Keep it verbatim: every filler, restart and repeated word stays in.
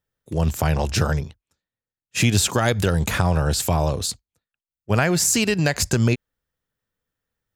one final journey. She described their encounter as follows. When I was seated next to Major